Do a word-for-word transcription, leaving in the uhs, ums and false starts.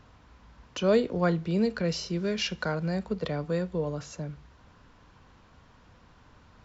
джой у альбины красивые шикарные кудрявые волосы